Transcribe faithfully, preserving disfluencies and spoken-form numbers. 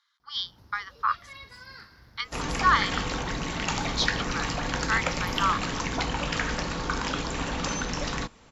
We are the foxes, and society is a chicken run guarded by dogs.